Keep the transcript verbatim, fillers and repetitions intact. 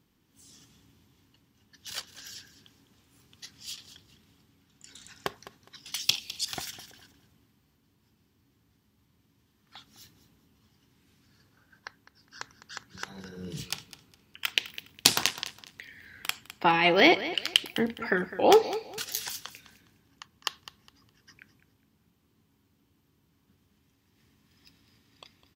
Violet or purple.